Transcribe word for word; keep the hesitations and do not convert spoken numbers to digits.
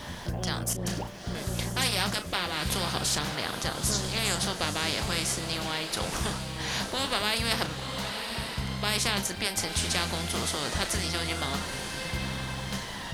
这样子。那也要跟爸爸做好商量，这样子，因为有时候爸爸也会是另外一种。不过爸爸因为很，爸爸一下子变成居家工作的时候，他自己就已经忙